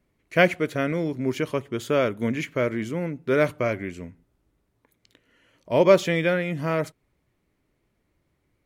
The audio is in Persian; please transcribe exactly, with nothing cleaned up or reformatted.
کک به تنور، مورچه خاک به سر، گنجیش پرریزون، درخت برگریزون. آب از شنیدن این حرف